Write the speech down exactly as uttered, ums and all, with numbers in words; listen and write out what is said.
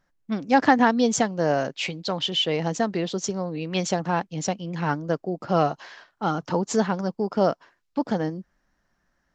嗯，要看他面向的群众是谁，好像比如说金融鱼面向他，也像银行的顾客，呃，投资行的顾客，不可能